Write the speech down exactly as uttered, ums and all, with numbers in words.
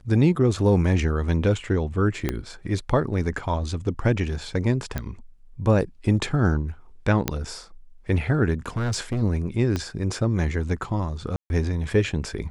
The Negro's low measure of industrial virtues is partly the cause of the prejudice against him, but, in turn, doubtless, inherited class feeling is in some measure the cause of his inefficiency.